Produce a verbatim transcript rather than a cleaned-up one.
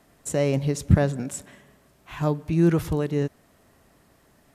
say in his presence how beautiful it is